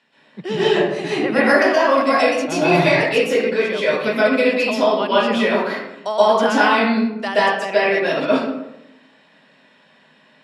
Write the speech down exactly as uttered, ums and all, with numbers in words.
Never heard that one before. I mean, to be fair, it's a good joke. If I'm going to be told one joke all the time, that's better than